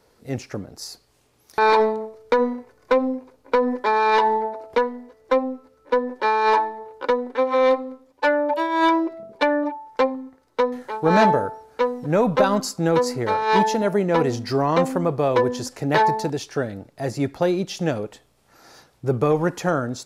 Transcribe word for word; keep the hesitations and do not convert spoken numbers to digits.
instruments. Remember, no bounced notes here. Each and every note is drawn from a bow which is connected to the string. As you play each note, the bow returns